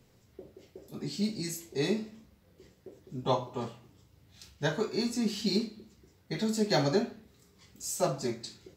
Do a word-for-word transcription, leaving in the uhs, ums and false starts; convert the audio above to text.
He is a doctor. দেখো এই যে হি, এটা হচ্ছে কি আমাদের সাবজেক্ট,